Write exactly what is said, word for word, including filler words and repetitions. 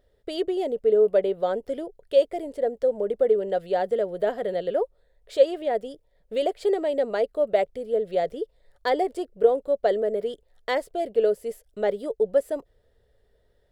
PB అని పిలువబడే వాంతులు, కేకరించడంతో ముడిపడి ఉన్న వ్యాధుల ఉదాహరణలలో క్షయవ్యాధి, విలక్షణమైన మైకోబాక్టీరియల్ వ్యాధి, అలెర్జిక్ బ్రోంకోపల్మనరీ ఆస్పెర్గిలోసిస్ మరియు ఉబ్బసం.